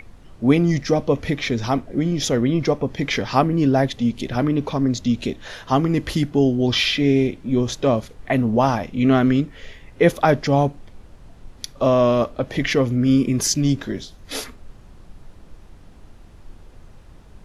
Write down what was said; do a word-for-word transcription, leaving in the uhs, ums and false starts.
when you drop a picture, how when you sorry when you drop a picture, how many likes do you get? How many comments do you get? How many people will share your stuff, and why? You know what I mean? If I drop uh, a picture of me in sneakers,